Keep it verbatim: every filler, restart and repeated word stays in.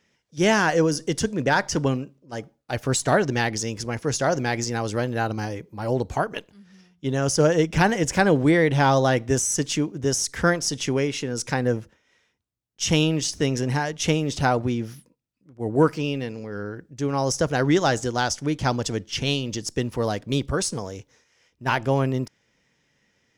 Yeah, it was, it took me back to when like I first started the magazine. Cause when I first started the magazine, I was renting it out of my, my old apartment, mm-hmm. you know? So it kind of, it's kind of weird how like this situ, this current situation has kind of changed things and how changed how we've, we're working and we're doing all this stuff. And I realized it last week, how much of a change it's been for like me personally, not going into,